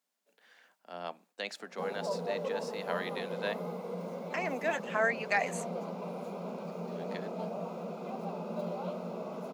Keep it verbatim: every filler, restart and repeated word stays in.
Um, thanks for joining us today, Jesse. How are you doing today? I am good. How are you guys?